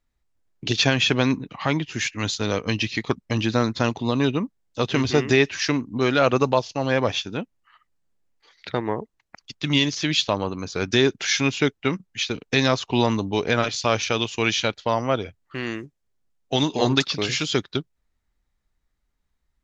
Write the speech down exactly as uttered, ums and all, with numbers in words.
Geçen işte ben hangi tuştu mesela? Önceki önceden bir tane kullanıyordum. Hı Atıyorum mesela hı. D tuşum böyle arada basmamaya başladı. Tamam. Gittim yeni switch de almadım mesela. D tuşunu söktüm. İşte en az kullandım. Bu en aşağı sağ aşağıda soru işareti falan var ya. Hı. Onu, ondaki Mantıklı. tuşu söktüm.